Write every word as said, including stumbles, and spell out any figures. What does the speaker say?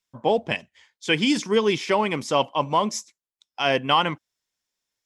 bullpen. So he's really showing himself amongst a non